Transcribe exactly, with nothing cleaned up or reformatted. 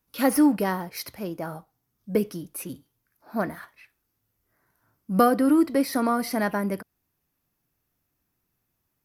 کزو گشت پیدا به گیتی هنر. با درود به شما شنوندگان